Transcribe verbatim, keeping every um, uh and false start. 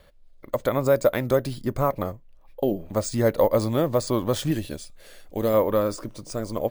auf der anderen Seite eindeutig ihr Partner. Oh. Was sie halt auch, also ne, was so, was schwierig ist. Oder, oder es gibt sozusagen so eine